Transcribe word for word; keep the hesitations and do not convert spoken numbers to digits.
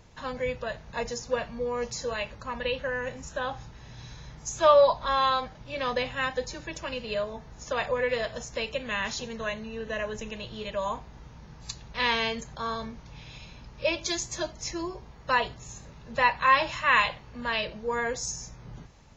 hungry, but I just went more to like accommodate her and stuff. So, um, you know, they have the two for twenty deal. So I ordered a, a steak and mash, even though I knew that I wasn't going to eat it all. And um, it just took two bites that I had my worst